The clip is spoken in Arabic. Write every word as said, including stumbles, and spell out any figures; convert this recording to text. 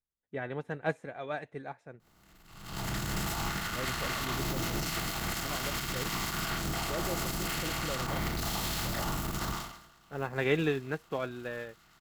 يعني مثلًا أسرق أو أقتل أحسن؟ والله ده سؤال حلو جدًا، وأنا عن نفسي شايف السؤال ده يخُص ناس مختلفة في العلماء، تمام؟ أنا إحنا جايين للناس بتوع ال